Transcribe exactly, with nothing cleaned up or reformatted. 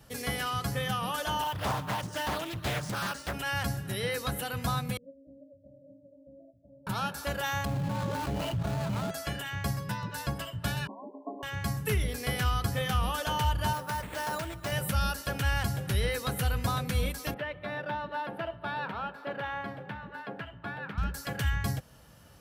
उनके साथ में देव शर्मा में हाथ तीन आँख और रवैसे उनके साथ में देव शर्मा मीत देखे रवै सर पे हाथ रे।